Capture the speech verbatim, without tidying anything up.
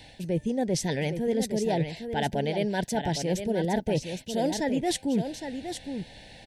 vecino de San Lorenzo del Escorial para poner en marcha paseos por el arte. Son salidas cool.